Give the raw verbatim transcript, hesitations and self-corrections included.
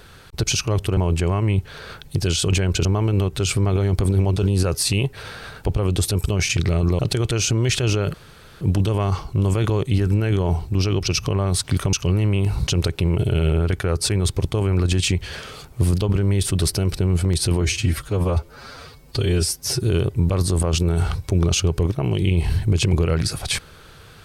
Te przedszkola, które ma oddziałami i też z oddziałem mamy, no też wymagają pewnych modernizacji, poprawy dostępności. Dla, dla... Dlatego też myślę, że budowa nowego, jednego dużego przedszkola z kilkoma szkolnymi, czym takim rekreacyjno-sportowym dla dzieci w dobrym miejscu, dostępnym w miejscowości Wkowa, to jest bardzo ważny punkt naszego programu i będziemy go realizować.